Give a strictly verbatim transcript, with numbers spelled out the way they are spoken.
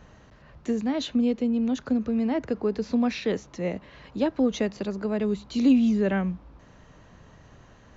Ты знаешь, мне это немножко напоминает какое-то сумасшествие. Я, получается, разговариваю с телевизором.